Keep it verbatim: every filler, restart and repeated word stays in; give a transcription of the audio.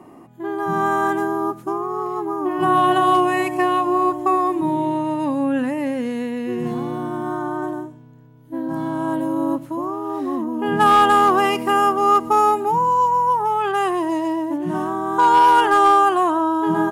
Lalu pomo, lalu ikabu pomole. Lalu pomo, lalu ikabu pomole.